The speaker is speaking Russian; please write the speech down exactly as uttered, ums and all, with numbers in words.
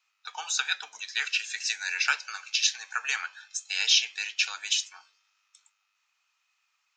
Такому совету будет легче эффективно решать многочисленные проблемы, стоящие перед человечеством.